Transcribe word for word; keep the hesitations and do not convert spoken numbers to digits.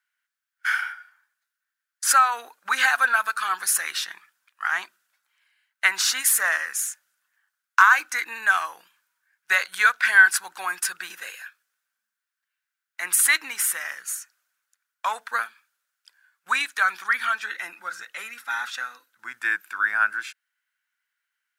So we have another conversation, right? And she says, I didn't know that your parents were going to be there. And Sydney says, Oprah, we've done three hundred and, what is it, eighty-five shows? We did three hundred shows.